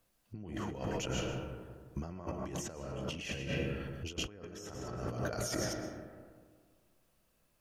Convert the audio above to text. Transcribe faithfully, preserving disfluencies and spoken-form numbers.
Mój chłopcze, mama obiecała mi dzisiaj, że pojadę sama na wakacje.